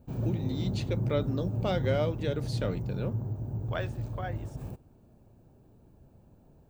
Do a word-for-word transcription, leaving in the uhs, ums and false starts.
política pra não pagar o diário oficial, entendeu? Quais, quais?